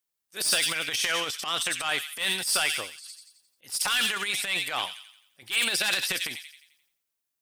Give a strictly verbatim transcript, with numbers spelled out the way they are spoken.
This segment of the show is sponsored by Finn Cycles. It's time to rethink golf. The game is at a tipping